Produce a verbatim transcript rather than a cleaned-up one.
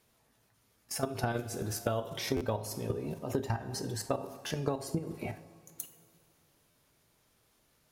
Sometimes it is spelled Chingalsmealy, other times it is spelled Chingalsmealy.